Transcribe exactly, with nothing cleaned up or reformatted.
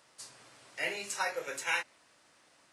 Any type of attack